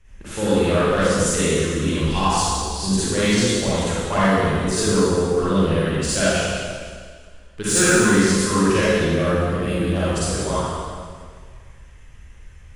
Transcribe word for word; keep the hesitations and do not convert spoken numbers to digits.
Fully, our present stage would be impossible, since it raises points requiring considerable preliminary discussion. But certain reasons for rejecting the argument may be noticed at once.